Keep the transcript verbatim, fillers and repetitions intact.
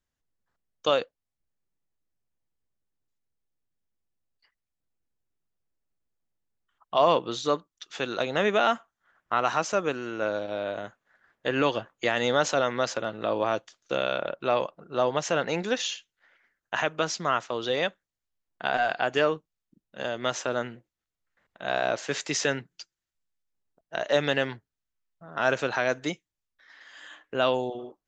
طيب. اه بالظبط، في الاجنبي بقى على حسب ال- اللغة. يعني مثلا مثلا لو هت لو لو مثلا انجلش، احب اسمع فوزية، اديل مثلا، فيفتي سنت، امينيم، عارف الحاجات دي. لو